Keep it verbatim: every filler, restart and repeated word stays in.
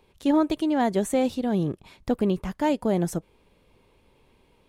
基本的には女性ヒロイン、特に高い声のソ